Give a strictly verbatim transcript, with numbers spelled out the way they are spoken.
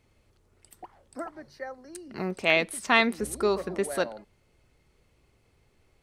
Okay, it's time for school for this little...